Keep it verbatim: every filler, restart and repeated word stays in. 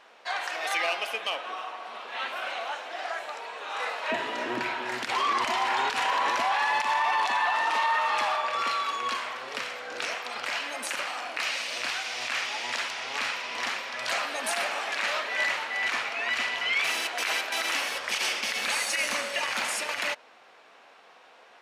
Сега има след малко.